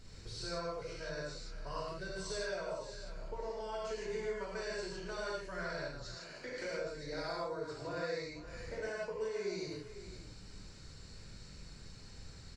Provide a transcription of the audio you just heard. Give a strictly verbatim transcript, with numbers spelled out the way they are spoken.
Selfishness unto themselves. Well, I want you to hear my message tonight, friends, because the hour is late, and I believe